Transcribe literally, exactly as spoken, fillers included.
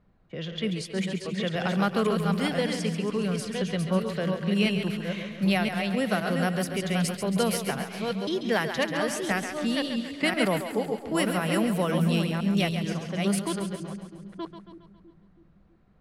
W rzeczywistości potrzeby armatorów, dywersyfikując przy tym portfel klientów, jak wpływa to na bezpieczeństwo dostaw i dlaczego statki w tym roku pływają wolniej, jakie są tego skutki.